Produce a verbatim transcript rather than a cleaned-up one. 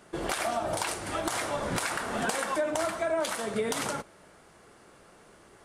Termos करायचं गेली